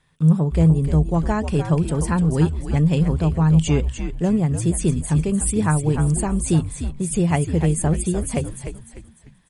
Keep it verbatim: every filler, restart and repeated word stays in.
五號嘅年度國家祈禱早餐會引起好多關注，兩人此前曾經私下會晤三次，呢次係佢哋首次一齊